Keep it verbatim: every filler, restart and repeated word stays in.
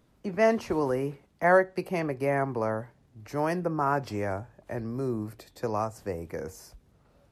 Eventually, Eric became a gambler, joined the Maggia, and moved to Las Vegas.